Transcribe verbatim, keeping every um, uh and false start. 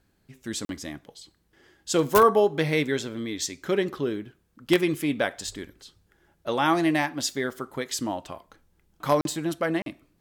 through some examples. So verbal behaviors of immediacy could include giving feedback to students, allowing an atmosphere for quick small talk, calling students by name,